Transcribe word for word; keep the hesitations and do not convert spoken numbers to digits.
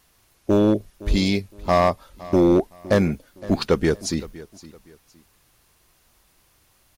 O P H O N buchstabiert sie.